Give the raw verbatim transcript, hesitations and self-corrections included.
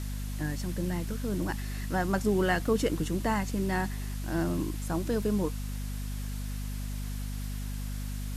uh, trong tương lai tốt hơn, đúng không ạ? Và mặc dù là câu chuyện của chúng ta trên uh, uh, sóng vê o vê một